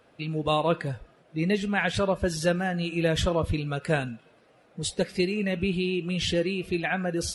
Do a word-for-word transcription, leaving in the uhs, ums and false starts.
المباركة لنجمع شرف الزمان إلى شرف المكان، مستكثرين به من شريف العمل الصالح